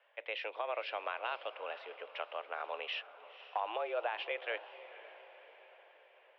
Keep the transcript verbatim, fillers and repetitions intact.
Vetésünk hamarosan már látható lesz YouTube csatornámon is. A mai adás létrejött